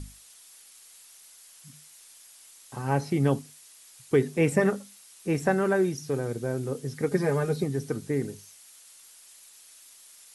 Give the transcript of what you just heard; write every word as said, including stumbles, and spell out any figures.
Ah, sí, no. Pues esa no, esa no la he visto, la verdad. lo- es, creo que se llama Los Indestructibles.